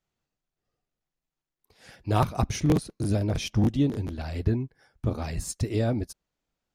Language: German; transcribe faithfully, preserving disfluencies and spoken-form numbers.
Nach Abschluss seiner Studien in Leiden bereiste er mit